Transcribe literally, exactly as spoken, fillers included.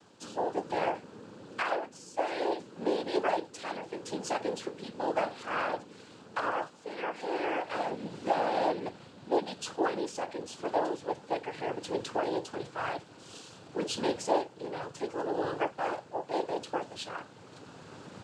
twenty seconds for those with thicker hair between twenty and twenty-five, which makes it, you know, take a little longer, but a twenty shot.